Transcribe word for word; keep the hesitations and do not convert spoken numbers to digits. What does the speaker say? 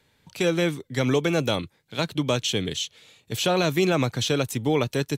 כלב, גם לא בן אדם, רק דובת שמש. אפשר להבין למה קשה לציבור לתת